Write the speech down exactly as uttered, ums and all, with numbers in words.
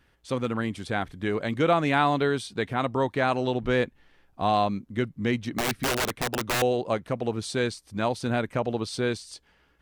something the Rangers have to do. And good on the Islanders. They kind of broke out a little bit. Um, good. Mayfield had a couple of goal, a couple of assists. Nelson had a couple of assists.